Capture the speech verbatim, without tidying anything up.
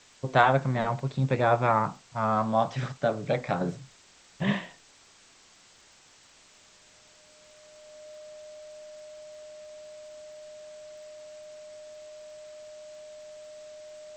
voltava, caminhava um pouquinho, pegava a, a moto e voltava pra casa.